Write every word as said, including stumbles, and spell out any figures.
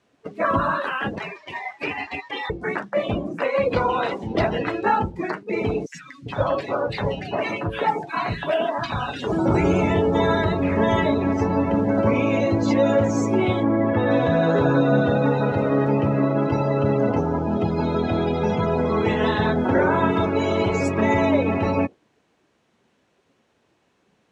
God, everything's a yours. Never knew love could be so yours. We're not crazy. We're just in love. And I promise, baby.